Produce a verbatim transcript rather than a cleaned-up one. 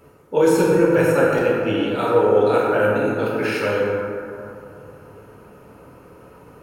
Oes unrhyw bethau gennym ni ar ôl ar ben un o'r grisiau?